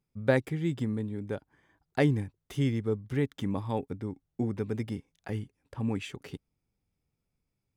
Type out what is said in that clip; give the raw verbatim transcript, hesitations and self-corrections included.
ꯕꯦꯀꯔꯤꯒꯤ ꯃꯦꯅꯨꯗ ꯑꯩꯅ ꯊꯤꯔꯤꯕ ꯕ꯭ꯔꯦꯗꯀꯤ ꯃꯍꯥꯎ ꯑꯗꯨ ꯎꯗꯕꯗꯒꯤ ꯑꯩ ꯊꯝꯃꯣꯏ ꯁꯣꯛꯈꯤ꯫